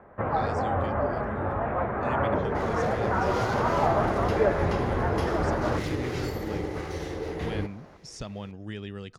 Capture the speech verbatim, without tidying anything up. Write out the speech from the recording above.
as you get older, and I mean, hopefully something like when someone really, really